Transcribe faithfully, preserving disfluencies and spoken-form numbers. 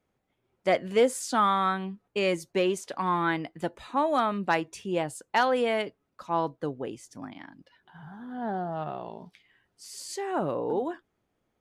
that this song is based on the poem by T S Eliot called The Wasteland. Oh. So